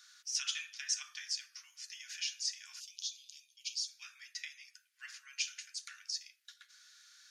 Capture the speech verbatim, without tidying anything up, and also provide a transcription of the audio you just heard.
Such in-place updates improve the efficiency of functional languages while maintaining referential transparency.